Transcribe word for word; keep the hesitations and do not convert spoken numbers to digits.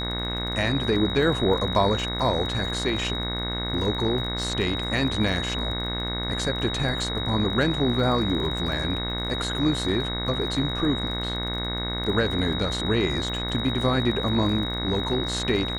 and they would therefore abolish all taxation, local, state, and national, except a tax upon the rental value of land exclusive of its improvements. The revenue thus raised to be divided among local, state,